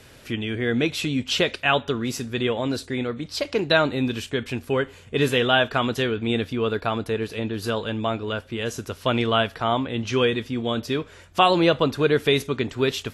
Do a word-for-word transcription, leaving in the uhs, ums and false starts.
If you're new here, make sure you check out the recent video on the screen or be checking down in the description for it. It is a live commentary with me and a few other commentators, Anderzel and Mongol F P S. It's a funny live com. Enjoy it if you want to. Follow me up on Twitter, Facebook, and Twitch to